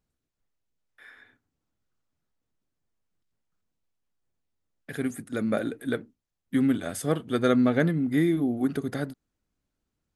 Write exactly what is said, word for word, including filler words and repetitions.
اخر يوم في... لما لما يوم الاعصار، لا ده لما غانم جه وانت كنت حد.